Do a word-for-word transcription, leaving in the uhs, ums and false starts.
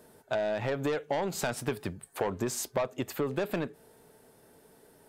uh, have their own sensitivity for this, but it will definitely